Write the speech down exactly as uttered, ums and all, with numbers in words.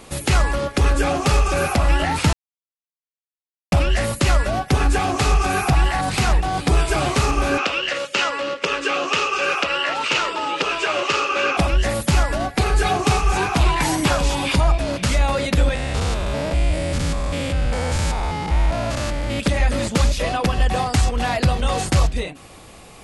I wanna dance all night long, no stopping.